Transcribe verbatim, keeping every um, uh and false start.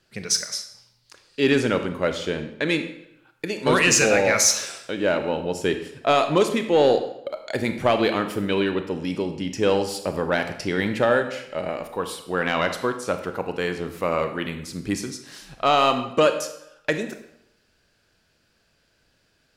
can discuss. It is an open question. I mean, I think most or is people, it? I guess. Uh, yeah. Well, we'll see. Uh, most people, I think, probably aren't familiar with the legal details of a racketeering charge. Uh, of course, we're now experts after a couple of days of uh, reading some pieces. Um, but I think. The,